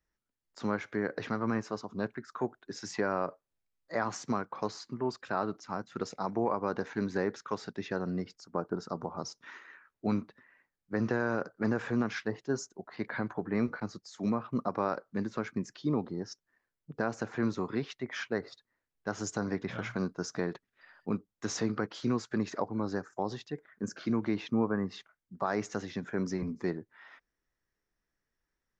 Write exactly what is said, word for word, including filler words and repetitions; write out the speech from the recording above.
Zum Beispiel, ich meine, wenn man jetzt was auf Netflix guckt, ist es ja erstmal kostenlos. Klar, du zahlst für das Abo, aber der Film selbst kostet dich ja dann nichts, sobald du das Abo hast. Und wenn der, wenn der Film dann schlecht ist, okay, kein Problem, kannst du zumachen. Aber wenn du zum Beispiel ins Kino gehst, da ist der Film so richtig schlecht, das ist dann wirklich Ja. verschwendetes Geld. Und deswegen bei Kinos bin ich auch immer sehr vorsichtig. Ins Kino gehe ich nur, wenn ich weiß, dass ich den Film sehen will.